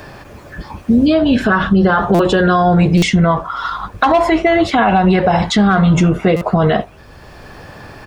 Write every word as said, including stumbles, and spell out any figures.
نمیفهمیدم اوج ناامیدیشونو، اما فکر نمیکردم یه بچه همینجور فکر کنه.